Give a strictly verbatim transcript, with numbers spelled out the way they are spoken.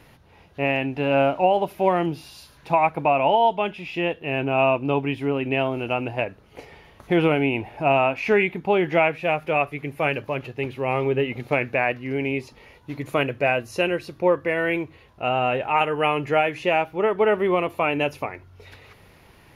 And uh, all the forums talk about a whole bunch of shit, and uh, nobody's really nailing it on the head. Here's what I mean. Uh, sure, you can pull your drive shaft off. You can find a bunch of things wrong with it. You can find bad unis. You can find a bad center support bearing, uh, out of round drive shaft, whatever, whatever you want to find, that's fine.